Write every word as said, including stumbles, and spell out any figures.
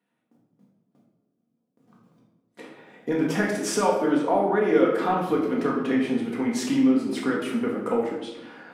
In the text itself, there is already a conflict of interpretations between schemas and scripts from different cultures.